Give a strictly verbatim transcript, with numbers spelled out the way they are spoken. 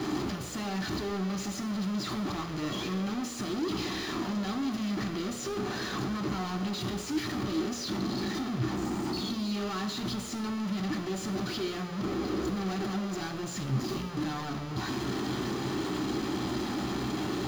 tá certo, não sei se um dos meus concorda, eu não sei, ou não me vem à cabeça uma palavra específica para isso, e eu acho que se não me vem na cabeça porque não é tão usada assim, então...